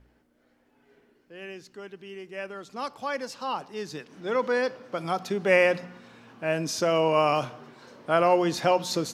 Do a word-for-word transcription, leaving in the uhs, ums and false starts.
It is good to be together. It's not quite as hot, is it? A little bit, but not too bad. And so uh, that always helps us.